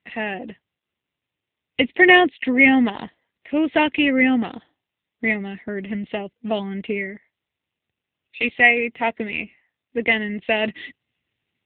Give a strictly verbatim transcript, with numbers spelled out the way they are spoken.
head. It's pronounced Ryoma. Kosaki Ryoma. Ryoma heard himself volunteer. Shisei Takumi, the genin said.